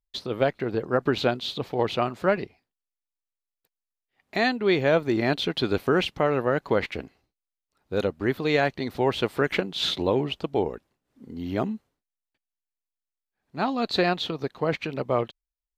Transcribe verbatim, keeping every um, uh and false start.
the vector that represents the force on Freddie. And we have the answer to the first part of our question, that a briefly acting force of friction slows the board. Yum. Now let's answer the question about